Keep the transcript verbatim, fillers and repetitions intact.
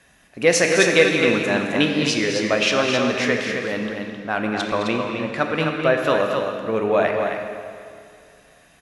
I guess I couldn't get even with them any easier than by showing them the trick, he grinned, mounting his pony, and accompanied by Philip, rode away.